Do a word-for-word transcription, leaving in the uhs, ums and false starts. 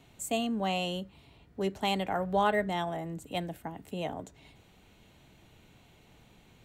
same way we planted our watermelons in the front field.